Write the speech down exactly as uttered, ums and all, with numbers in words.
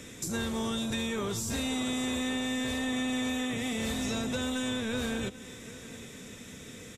نموندی و سیر زدن